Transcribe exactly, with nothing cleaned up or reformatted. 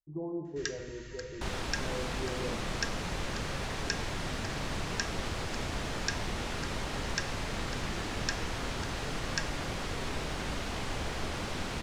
going for that is